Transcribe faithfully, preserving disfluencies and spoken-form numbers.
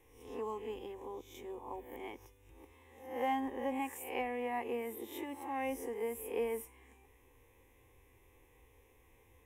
you will be able to open it. Then the next area is the chew toy. So this is